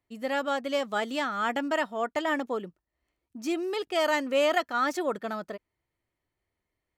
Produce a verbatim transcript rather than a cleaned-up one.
ഹൈദരാബാദിലെ വലിയ ആഡംബര ഹോട്ടലാണ് പോലും; ജിമ്മിൽ കേറാൻ വേറെ കാശ് കൊടുക്കണമത്രേ!